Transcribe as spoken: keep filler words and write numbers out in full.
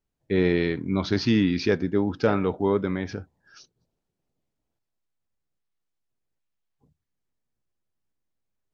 Eh, no sé si, si a ti te gustan los juegos de mesa.